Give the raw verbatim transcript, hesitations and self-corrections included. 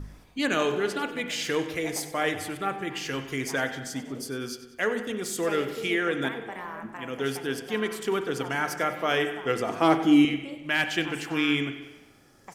You know, there's not big showcase fights, there's not big showcase action sequences. Everything is sort of here and then, you know, there's there's gimmicks to it. There's a mascot fight, there's a hockey match in between.